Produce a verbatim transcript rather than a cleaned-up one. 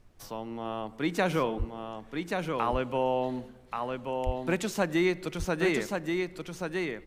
som príťažou, príťažou, alebo, alebo prečo sa deje to, čo sa deje, prečo sa deje to, čo sa deje.